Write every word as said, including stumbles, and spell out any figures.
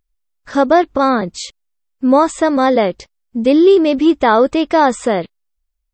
खबर पाँच। मौसम अलर्ट, दिल्ली में भी ताउते का असर।